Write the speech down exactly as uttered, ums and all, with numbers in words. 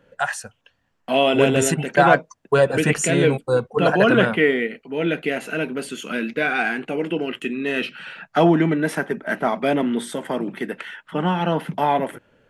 احسن، اه لا لا لا، والبسين انت بتاعك كده وهيبقى فيه بسين بتتكلم. وكل طب حاجه بقول لك تمام. ايه بقول لك ايه اسالك بس سؤال ده، انت برضو ما قلتلناش. اول يوم الناس هتبقى تعبانه من السفر وكده، فانا اعرف اعرف